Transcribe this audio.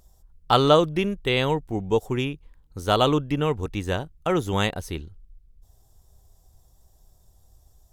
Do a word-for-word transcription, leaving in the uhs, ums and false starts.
আলাউদ্দিন তেওঁৰ পূৰ্বসূৰী জালালুদ্দিনৰ ভতিজা আৰু জোঁৱাই আছিল।